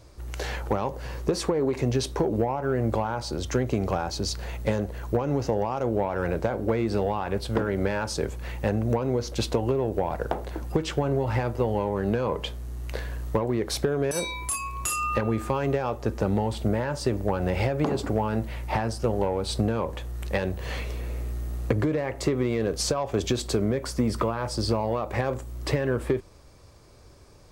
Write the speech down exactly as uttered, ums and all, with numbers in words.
Well, this way we can just put water in glasses, drinking glasses, and one with a lot of water in it, that weighs a lot, it's very massive, and one with just a little water. Which one will have the lower note? Well, we experiment, and we find out that the most massive one, the heaviest one, has the lowest note. And a good activity in itself is just to mix these glasses all up. Have ten or fifteen